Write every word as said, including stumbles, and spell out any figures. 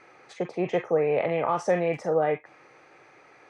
strategically, and you also need to, like